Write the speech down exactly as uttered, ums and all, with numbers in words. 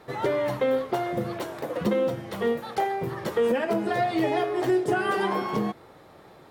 San Jose, you having a good time?